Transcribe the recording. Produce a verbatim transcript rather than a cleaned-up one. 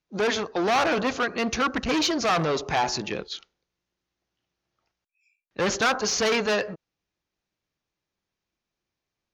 there's a lot of different interpretations on those passages. And it's not to say that